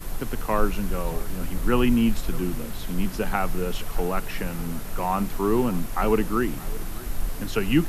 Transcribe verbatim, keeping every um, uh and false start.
at the cars and go, you know, he really needs to do this. He needs to have this collection gone through, and I would agree. And so you